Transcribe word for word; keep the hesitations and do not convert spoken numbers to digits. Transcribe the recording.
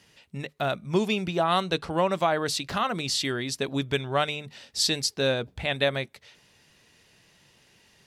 Uh, moving beyond the coronavirus economy series that we've been running since the pandemic